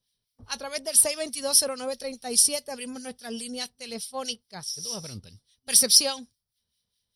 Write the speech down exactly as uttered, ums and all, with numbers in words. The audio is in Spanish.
a través del seis dos dos, cero nueve tres siete abrimos nuestras líneas telefónicas. ¿Qué tú vas a preguntar? Percepción.